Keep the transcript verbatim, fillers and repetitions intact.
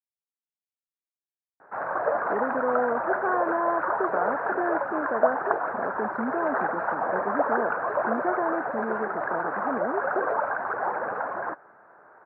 예를 들어 회사나 학교가 차별 피해자가 어떤 진정을 주겠다라고 해서 공사 간의 분위기를 줬다라고 하면